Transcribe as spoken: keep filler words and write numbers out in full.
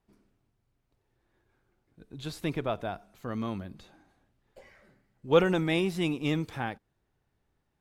Just think about that for a moment. What an amazing impact